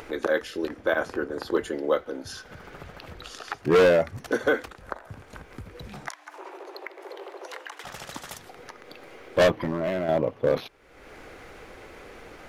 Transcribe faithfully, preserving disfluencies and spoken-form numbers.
is actually faster than switching weapons. Yeah. Fucking ran out of us.